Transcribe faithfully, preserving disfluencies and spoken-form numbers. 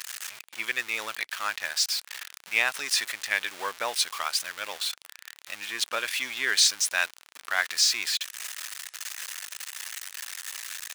Even in the Olympic contests, the athletes who contended wore belts across their middles, and it is but a few years since that practice ceased.